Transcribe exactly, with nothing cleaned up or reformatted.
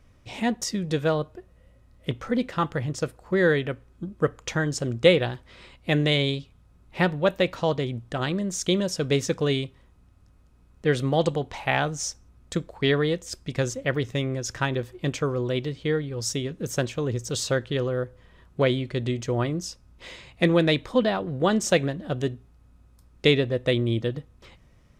had to develop a pretty comprehensive query to return some data, and they had what they called a diamond schema. So basically there's multiple paths to query it because everything is kind of interrelated here. You'll see it, essentially it's a circular way you could do joins. And when they pulled out one segment of the data that they needed,